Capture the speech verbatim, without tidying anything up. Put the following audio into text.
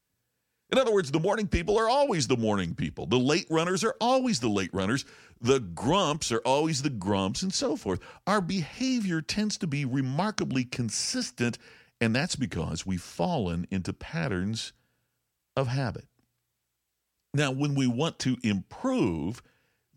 In other words, the morning people are always the morning people. The late runners are always the late runners. The grumps are always the grumps, and so forth. Our behavior tends to be remarkably consistent, and that's because we've fallen into patterns of habit. Now, when we want to improve